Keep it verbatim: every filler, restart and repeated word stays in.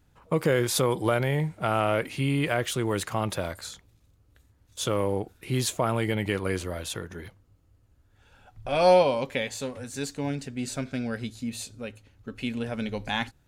Okay, so Lenny, uh, he actually wears contacts. So he's finally going to get laser eye surgery. Oh, okay. So is this going to be something where he keeps like repeatedly having to go back?